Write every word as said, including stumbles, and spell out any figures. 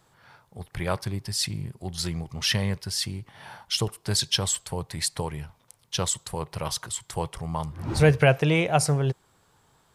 от приятелите си, от взаимоотношенията си, защото те са част от твоята история, част от твоят разказ, от твоят роман. Здравейте, приятели, аз съм Валентин.